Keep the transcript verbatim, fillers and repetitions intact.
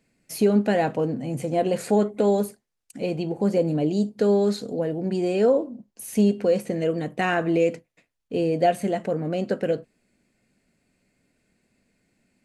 para enseñarle fotos, eh, dibujos de animalitos o algún video, sí puedes tener una tablet, eh, dárselas por momento, pero